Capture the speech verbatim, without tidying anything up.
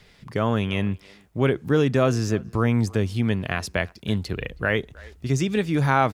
going. And what it really does is it brings the human aspect into it, right? Because even if you have